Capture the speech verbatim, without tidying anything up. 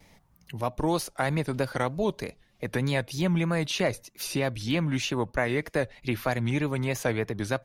Вопрос о методах работы – это неотъемлемая часть всеобъемлющего проекта реформирования Совета Безопасности.